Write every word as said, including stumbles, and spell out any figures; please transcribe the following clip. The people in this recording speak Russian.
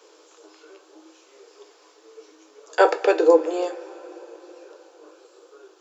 а поподробнее